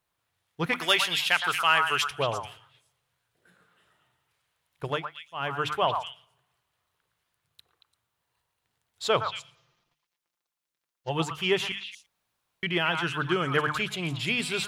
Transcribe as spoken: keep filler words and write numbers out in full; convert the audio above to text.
Look at Galatians chapter five, verse twelve. Galatians five, verse twelve. So, what was the key issue Judaizers were doing? They were teaching Jesus